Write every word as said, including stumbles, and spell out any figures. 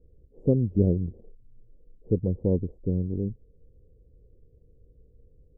"Son James," said my father sternly.